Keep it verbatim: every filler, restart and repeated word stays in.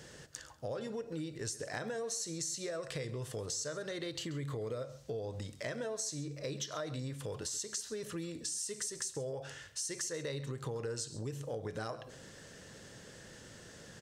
All you would need is the M L C C L cable for the seven eighty-eight T recorder or the M L C H I D for the six three three, six six four, six eight eight recorders with or without